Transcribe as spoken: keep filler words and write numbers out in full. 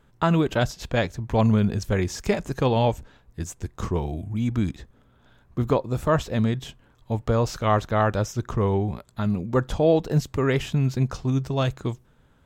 and which I suspect Bronwyn is very sceptical of, is the Crow reboot. We've got the first image of Bill Skarsgård as the Crow, and we're told inspirations include the like of